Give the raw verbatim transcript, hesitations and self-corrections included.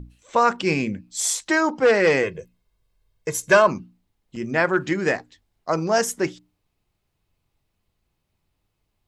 fucking stupid. It's dumb. You never do that unless the